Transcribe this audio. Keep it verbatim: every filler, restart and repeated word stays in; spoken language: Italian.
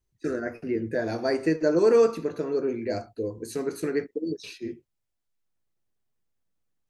Sono della clientela, vai te da loro o ti portano loro il gatto? E sono persone che conosci?